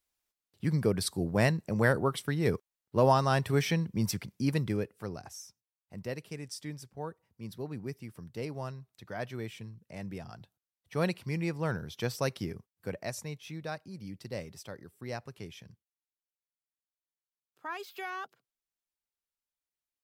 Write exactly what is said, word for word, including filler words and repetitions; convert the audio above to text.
You can go to school when and where it works for you. Low online tuition means you can even do it for less. And dedicated student support means we'll be with you from day one to graduation and beyond. Join a community of learners just like you. Go to S N H U dot E D U today to start your free application. Price drop?